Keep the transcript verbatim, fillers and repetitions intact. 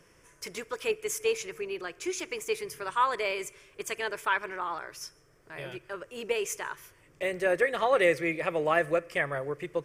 To duplicate this station, if we need like two shipping stations for the holidays, it's like another five hundred dollars right, yeah. of eBay stuff. And uh, during the holidays, we have a live web camera where people